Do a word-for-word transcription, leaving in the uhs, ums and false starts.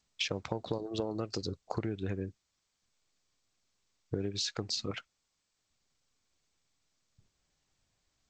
Şampuan kullandığım zamanlarda da kuruyordu hemen. Böyle bir sıkıntısı var.